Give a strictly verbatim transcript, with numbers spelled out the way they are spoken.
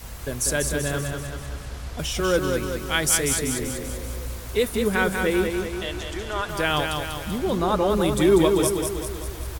then said to them, "Assuredly, I say to you, if you have faith and do not doubt, you will not only do what was